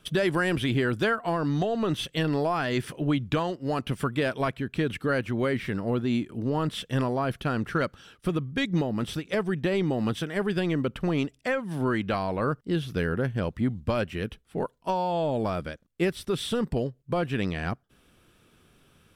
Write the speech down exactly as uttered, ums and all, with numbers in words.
It's Dave Ramsey here. There are moments in life we don't want to forget, like your kid's graduation or the once-in-a-lifetime trip. For the big moments, the everyday moments, and everything in between, every dollar is there to help you budget for all of it. It's the Simple Budgeting app.